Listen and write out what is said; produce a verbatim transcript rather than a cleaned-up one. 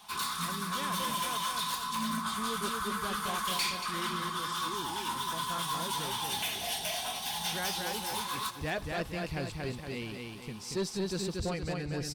I mean, yeah, they have two of the three best offensive creators in this league. Sometimes I think depth, I think, has been a consistent disappointment in this